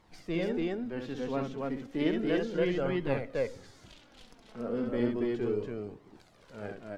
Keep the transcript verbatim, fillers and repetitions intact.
sixteen, verses one to fifteen. Let's read our text. Uh, we'll be able to, to uh,